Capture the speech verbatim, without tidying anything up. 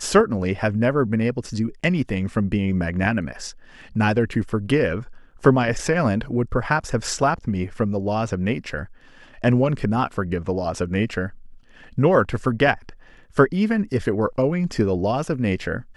certainly have never been able to do anything from being magnanimous, neither to forgive, for my assailant would perhaps have slapped me from the laws of nature, and one cannot forgive the laws of nature, nor to forget, for even if it were owing to the laws of nature,